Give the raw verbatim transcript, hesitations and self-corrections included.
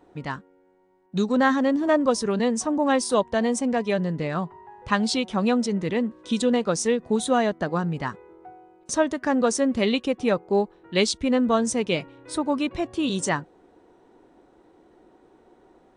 입니다. 누구나 하는 흔한 것으로는 성공할 수 없다는 생각이었는데요. 당시 경영진들은 기존의 것을 고수하였다고 합니다. 설득한 것은 델리케티였고 레시피는 번 세 개, 소고기 패티 이 장.